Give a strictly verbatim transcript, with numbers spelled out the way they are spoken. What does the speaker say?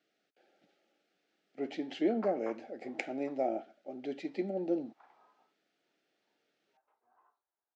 Rwyt ti'n trio'n galed ac yn canu'n dda, ond dwyt ti dim ond yn...